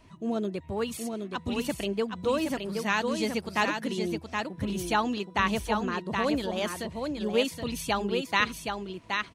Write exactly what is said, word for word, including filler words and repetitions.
Um ano depois, um ano depois a polícia prendeu a dois polícia acusados dois de executar acusados o crime. De executar o, o policial militar o policial reformado Rony Lessa e o ex-policial militar, militar